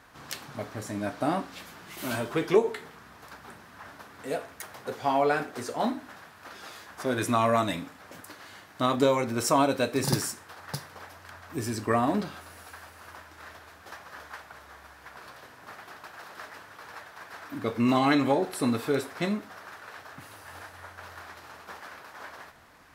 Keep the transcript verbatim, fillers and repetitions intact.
by pressing that down. I'm going to have a quick look. Yep, the power lamp is on, so it is now running. Now I've already decided that this is this is ground. I've got nine volts on the first pin.